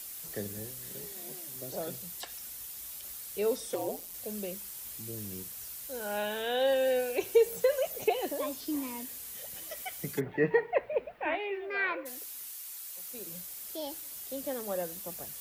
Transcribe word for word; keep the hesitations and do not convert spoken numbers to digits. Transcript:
Eu sou com B. Bonito. Ah, isso eu não quero. Fascinado. Com o quê? Fascinado. Ô filho. Quê? Quem que é a namorada do papai?